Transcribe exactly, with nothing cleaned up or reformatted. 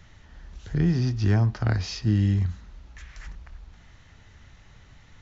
президент россии